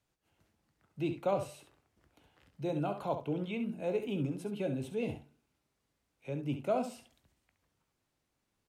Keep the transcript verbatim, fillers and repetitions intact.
Dikkas. Denna kattungen er det ingen som kjennes ved. En dikkas?